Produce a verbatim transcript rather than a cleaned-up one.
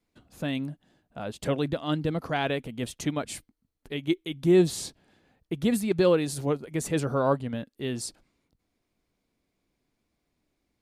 thing. Uh, it's totally undemocratic. It gives too much. It, it gives it gives the ability. This is what I guess his or her argument is.